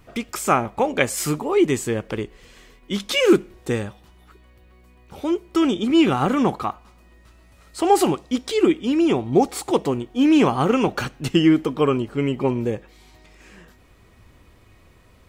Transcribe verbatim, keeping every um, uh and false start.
ピクサー今回すごいですよ。やっぱり生きるって本当に意味があるのか、そもそも生きる意味を持つことに意味はあるのかっていうところに踏み込んで、